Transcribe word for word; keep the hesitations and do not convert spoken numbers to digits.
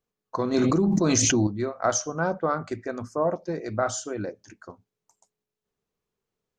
Con il gruppo in studio ha suonato anche pianoforte e basso elettrico.